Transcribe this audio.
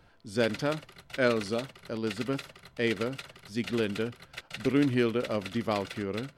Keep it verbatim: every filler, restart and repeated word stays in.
Zenta, Elsa, Elizabeth, Eva, Sieglinde, Brunhilde of Die Walküre,